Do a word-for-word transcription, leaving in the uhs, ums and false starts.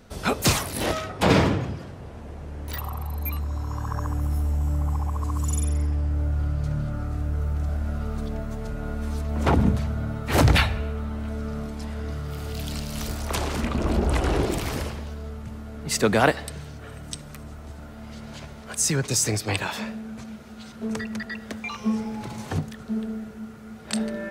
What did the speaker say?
You still got it? Let's see what this thing's made of.